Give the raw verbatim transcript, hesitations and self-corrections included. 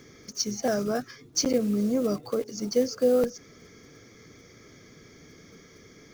kizaba kiri mu nyubako zigezweho